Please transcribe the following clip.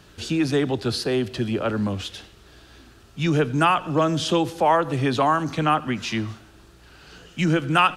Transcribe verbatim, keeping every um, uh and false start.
He is able to save to the uttermost. You have not run so far that his arm cannot reach you. You have not